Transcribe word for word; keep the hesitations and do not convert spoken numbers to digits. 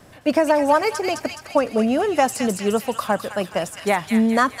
Because I wanted to make the point, when you invest in a beautiful carpet like this, yeah. nothing